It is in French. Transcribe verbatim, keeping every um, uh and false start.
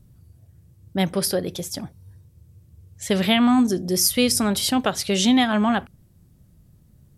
ben pose-toi des questions. C'est vraiment de, de suivre son intuition parce que généralement, la